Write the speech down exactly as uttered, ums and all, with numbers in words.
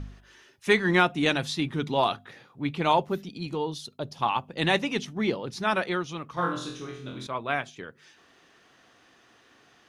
Figuring out the N F C, good luck. We can all put the Eagles atop, and I think it's real. It's not an Arizona Cardinals situation that we saw last year.